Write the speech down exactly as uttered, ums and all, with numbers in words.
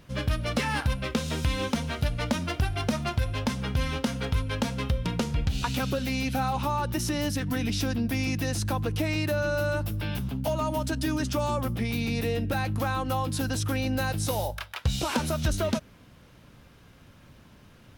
I can't believe how hard this is, it really shouldn't be this complicated. All I want to do is draw a repeating background onto the screen, that's all. Perhaps I've just over